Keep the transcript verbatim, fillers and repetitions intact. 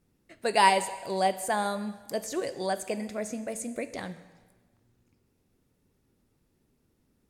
But guys, let's um let's do it. Let's get into our scene by scene breakdown.